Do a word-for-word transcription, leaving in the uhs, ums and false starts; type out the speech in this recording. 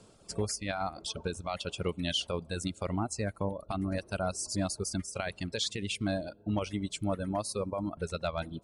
Dyskusja, żeby zwalczać również tą dezinformację, jaką panuje teraz w związku z tym strajkiem. Też chcieliśmy umożliwić młodym osobom, by zadawali